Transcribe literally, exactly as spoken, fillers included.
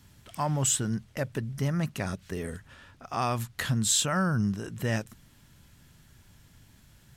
almost an epidemic out there of concern that